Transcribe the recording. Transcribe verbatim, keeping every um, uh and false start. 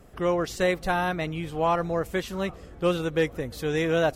growers save time and use water more efficiently. Those are the big things. So they, that's